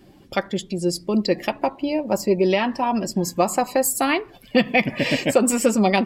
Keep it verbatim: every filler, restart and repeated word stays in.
praktisch dieses bunte Krepppapier. Was wir gelernt haben, es muss wasserfest sein. Sonst ist es immer ganz